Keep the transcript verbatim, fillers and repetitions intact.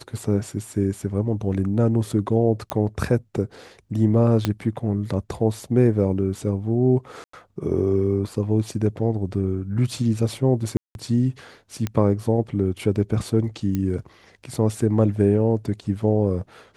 que ça, c'est c'est- c'est vraiment dans les nanosecondes qu'on traite l'image et puis qu'on la transmet vers le cerveau. Euh, ça va aussi dépendre de l'utilisation de ces outils. Si par exemple tu as des personnes qui, euh, qui sont assez malveillantes, qui vont euh,